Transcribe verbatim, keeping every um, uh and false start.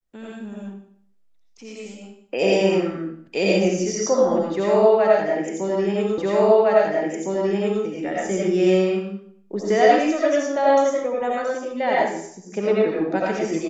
Ujú. Sí, sí. Em, ejercicios como yoga, tal vez podrían integrarse bien. ¿Usted ha visto resultados en programas similares? Es que me preocupa que se